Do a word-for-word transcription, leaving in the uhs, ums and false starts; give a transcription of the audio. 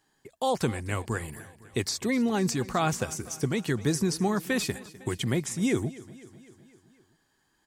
The ultimate no-brainer. It streamlines your processes to make your business more efficient, which makes you